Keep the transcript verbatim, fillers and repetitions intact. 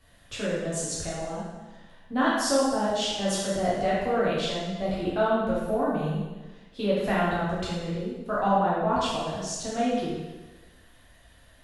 True, Missus Pamela. Not so much as for that declaration that he owned before me, he had found opportunity, for all my watchfulness, to make you.